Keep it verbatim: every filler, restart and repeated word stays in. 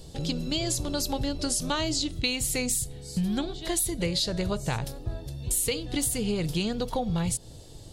que mesmo nos momentos mais difíceis, nunca se deixa derrotar, sempre se reerguendo com mais